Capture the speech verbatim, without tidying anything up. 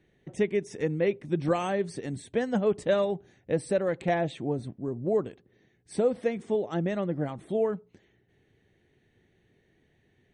tickets and make the drives and spend the hotel, et cetera. Cash was rewarded. So thankful I'm in on the ground floor.